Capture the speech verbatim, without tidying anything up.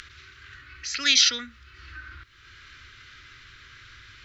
Слышу.